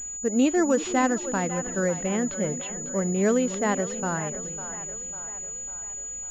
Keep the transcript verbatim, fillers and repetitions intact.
but neither was satisfied with her advantage, or nearly satisfied.